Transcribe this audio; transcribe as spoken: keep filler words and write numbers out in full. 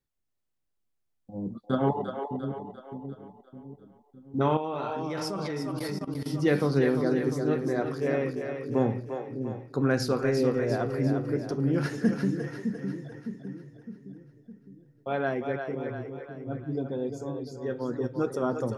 Non, hier soir, j'ai- je me suis je me suis dit, attends, j'allais regarder Death Note, mais après, bon, comme la soirée a pris une autre tournure, voilà, exactement. Pas plus intéressant. Je me suis dit, ah bon, Death Note, ça va attendre.